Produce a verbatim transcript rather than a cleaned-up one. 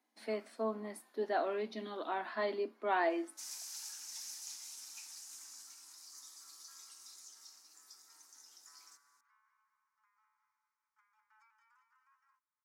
faithfulness to the original are highly prized.